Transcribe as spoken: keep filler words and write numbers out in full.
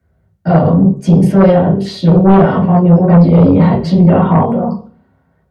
呃景色呀、食物呀方面，我感觉也还是比较好的。